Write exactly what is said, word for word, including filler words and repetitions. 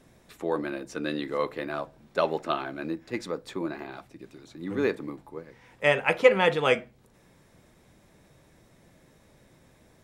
four minutes, and then you go, okay, now double time, and it takes about two and a half to get through this, and you really have to move quick. And I can't imagine, like,